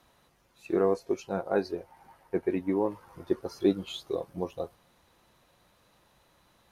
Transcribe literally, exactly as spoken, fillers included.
Северо-Восточная Азия — это регион, где посредничество можно